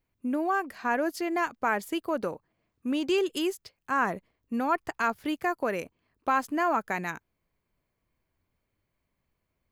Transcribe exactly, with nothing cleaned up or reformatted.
ᱱᱚᱶᱟ ᱜᱷᱟᱨᱚᱸᱡᱽ ᱨᱮᱱᱟᱜ ᱯᱟᱹᱨᱥᱤ ᱠᱚᱫᱚ ᱢᱤᱰᱤᱞ ᱤᱥᱴ ᱟᱨ ᱱᱚᱨᱛᱷ ᱟᱯᱷᱨᱤᱠᱟ ᱠᱚᱨᱮ ᱯᱟᱥᱱᱟᱣ ᱟᱠᱟᱱᱟ ᱾